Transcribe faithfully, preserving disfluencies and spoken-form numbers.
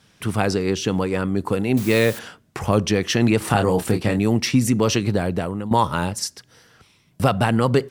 تو فضای اجتماعی هم میکنیم یه پروجکشن، یه فرافکنی اون چیزی باشه که در درون ما هست و بنا به